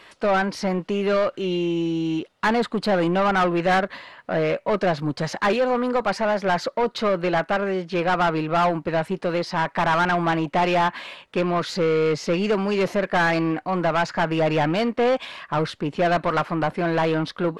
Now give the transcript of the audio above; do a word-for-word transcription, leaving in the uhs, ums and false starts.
Esto han sentido y han escuchado y no van a olvidar eh, otras muchas. Ayer domingo, pasadas las ocho de la tarde, llegaba a Bilbao un pedacito de esa caravana humanitaria que hemos eh, seguido muy de cerca en Onda Vasca diariamente, auspiciada por la Fundación Lions Club